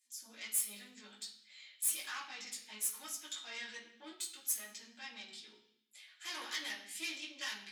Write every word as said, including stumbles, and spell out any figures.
so erzählen wird. Sie arbeitet als Kursbetreuerin und Dozentin bei Mentio. Hallo Anne, vielen lieben Dank.